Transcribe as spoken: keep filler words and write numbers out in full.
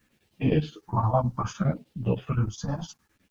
És l'avantpassat del francès